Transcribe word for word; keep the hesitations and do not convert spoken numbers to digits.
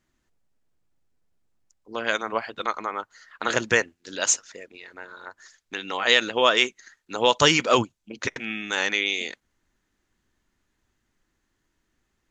والله انا الواحد انا انا انا انا غلبان للاسف، يعني انا من النوعيه اللي هو ايه، ان هو طيب قوي ممكن يعني.